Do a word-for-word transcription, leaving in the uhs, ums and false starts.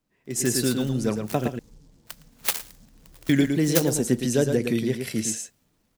Et c'est ce dont nous allons parler. J'ai eu le plaisir dans cet épisode d'accueillir Chris.